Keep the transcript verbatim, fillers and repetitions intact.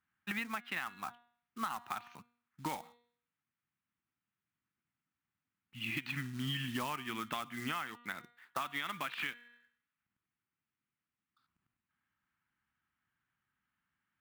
Bir makinem var. Ne yaparsın? Go. yedi milyar yılı. Daha dünya yok nerede? Daha dünyanın başı.